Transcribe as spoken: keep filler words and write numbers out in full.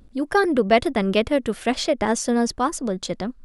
You can't do better than get her to fresh it as soon as possible, Chitam.